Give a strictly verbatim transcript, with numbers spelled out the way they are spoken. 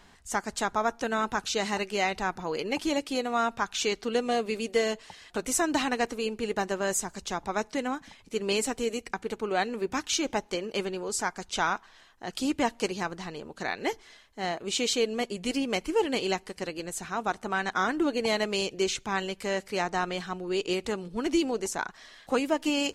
සාකච්ඡා පවත්වනවා පක්ෂය හැර ගිය අයට ආපහු එන්න කියලා කියනවා පක්ෂය තුලම විවිධ ප්‍රතිසන්ධානගත වීම පිළිබඳව සාකච්ඡා පවත්වනවා. ඉතින් මේ සතියේදීත් අපිට පුළුවන් විපක්ෂයේ පැත්තෙන් එවැනි වූ සාකච්ඡා කිහිපයක් කෙරෙහි අවධානය යොමු කරන්න. විශේෂයෙන්ම ඉදිරි මැතිවරණ ඉලක්ක කරගෙන සහ වර්තමාන ආණ්ඩුවගෙන යන මේ දේශපාලනික ක්‍රියාදාමයේ හමුවේ ඒට මුහුණ දීම උදෙසා කොයි වගේ